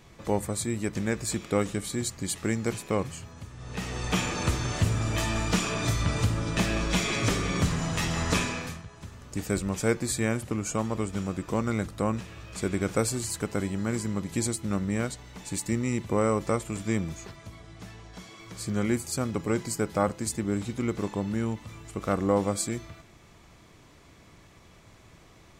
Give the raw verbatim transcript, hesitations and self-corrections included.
Απόφαση για την αίτηση πτώχευσης της Sprinter Stores. Τη θεσμοθέτηση ένστολου σώματος δημοτικών ελεκτών σε αντικατάσταση της καταργημένης δημοτικής αστυνομίας συστήνει υποαίωτά στους Δήμους. Συνελήφθησαν το πρωί της Τετάρτης στην περιοχή του Λεπροκομείου στο Καρλόβαση